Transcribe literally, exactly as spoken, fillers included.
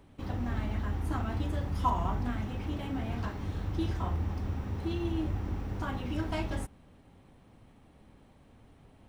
กับนายนะคะสามารถที่จะขอนายให้พี่ได้ไหมคะพี่ขอพี่ตอนนี้พี่ก็ใกล้จะ